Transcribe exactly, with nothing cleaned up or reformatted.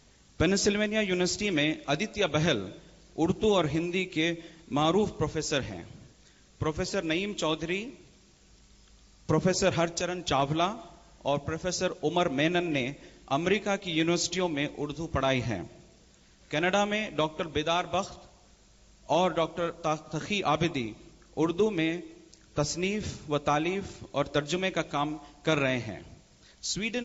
Pennsylvania university में आदित्य बहल उर्दू और हिंदी के मारूफ प्रोफेसर हैं। प्रोफेसर नईम चौधरी, प्रोफेसर हरचरण चावला और प्रोफेसर उमर मेनन ने अमेरिका की यूनिवर्सिटियों में उर्दू पढ़ाई है। कनाडा में डॉक्टर बेदार बख्त और डॉक्टर तकी आबिदी उर्दू में तसनीफ व तालीफ और तर्जुमे का काम कर रहे हैं। स्वीडन